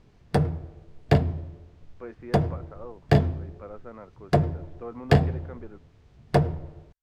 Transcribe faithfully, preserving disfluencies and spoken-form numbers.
Pues sí, el pasado, ahí para sanar cositas. Todo el mundo quiere cambiar el